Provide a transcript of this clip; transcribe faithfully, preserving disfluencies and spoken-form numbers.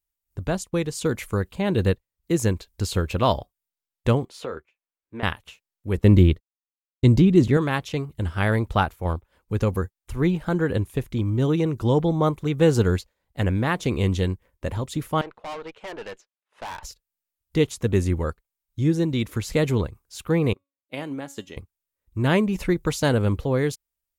The best way to search for a candidate isn't to search at all. Don't search, match with Indeed. Indeed is your matching and hiring platform with over three hundred fifty million global monthly visitors and a matching engine that helps you find quality candidates fast. Ditch the busy work. Use Indeed for scheduling, screening, and messaging. ninety-three percent of employers